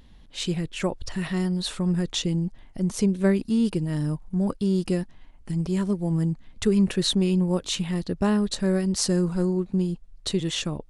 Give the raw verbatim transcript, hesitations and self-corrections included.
She had dropped her hands from her chin and seemed very eager now, more eager than the other woman, to interest me in what she had about her and so hold me to the shop.